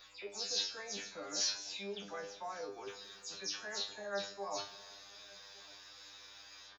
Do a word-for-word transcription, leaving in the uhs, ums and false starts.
It was a strange furnace, fueled by firewood, with a transparent frost.